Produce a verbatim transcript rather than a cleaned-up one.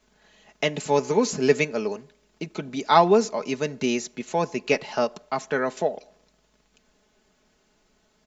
And for those living alone, it could be hours or even days before they get help after a fall.